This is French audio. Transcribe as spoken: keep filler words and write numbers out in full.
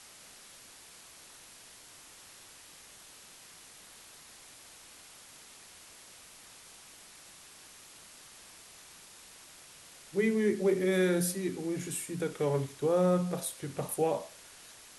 Oui, oui, oui, euh, si, oui, je suis d'accord avec toi parce que parfois,